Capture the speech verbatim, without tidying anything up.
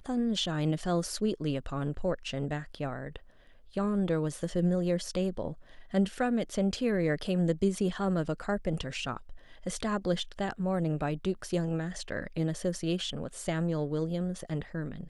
Sunshine fell sweetly upon porch and backyard. Yonder was the familiar stable, and from its interior came the busy hum of a carpenter shop, established that morning by Duke's young master in association with Samuel Williams and Herman.